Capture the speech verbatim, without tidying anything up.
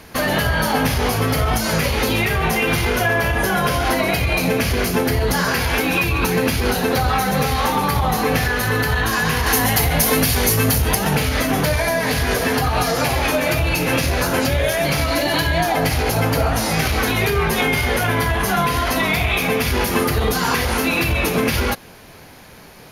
Still I see